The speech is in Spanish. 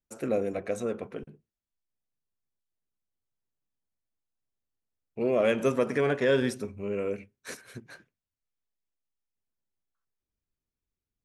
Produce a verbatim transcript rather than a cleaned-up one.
la de La Casa de Papel? Uh, a ver, entonces platícame una que hayas visto. A ver, a ver.